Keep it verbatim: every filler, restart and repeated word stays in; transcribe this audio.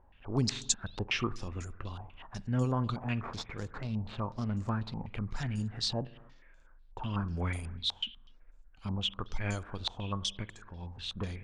I winced at the truth of the reply, and no longer anxious to retain so uninviting a companion, he said, "Time wanes. I must prepare for the solemn spectacle of this day.